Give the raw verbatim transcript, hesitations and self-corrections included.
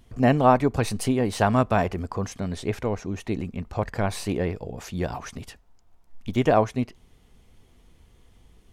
Den anden radio præsenterer i samarbejde med Kunstnernes Efterårsudstilling en podcast-serie over fire afsnit. I dette afsnit